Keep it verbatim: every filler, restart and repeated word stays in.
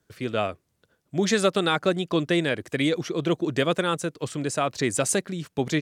Fielda. Může za to nákladní kontejner, který je už od roku devatenáct set osmdesát tři zaseklý v pobřeží